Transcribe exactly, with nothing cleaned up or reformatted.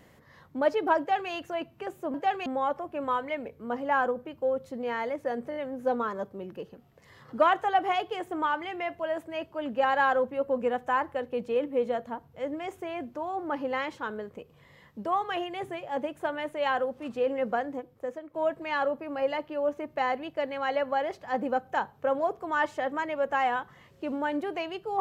मची भगदड़ में एक सौ इक्कीस भगदड़ में मौतों के मामले में महिला आरोपी को उच्च न्यायालय से अंतरिम जमानत मिल गई है। गौरतलब है कि इस मामले में पुलिस ने कुल ग्यारह आरोपियों को गिरफ्तार करके जेल भेजा था। इनमें से दो महिलाएं शामिल थीं। दो महीने से अधिक समय से आरोपी जेल में बंद है। सेशन कोर्ट में आरोपी महिला की ओर से पैरवी करने वाले वरिष्ठ अधिवक्ता प्रमोद कुमार शर्मा ने बताया कि मंजू देवी को